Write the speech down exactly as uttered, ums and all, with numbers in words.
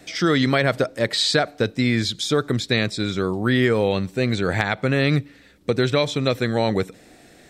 It's true, you might have to accept that these circumstances are real and things are happening, but there's also nothing wrong with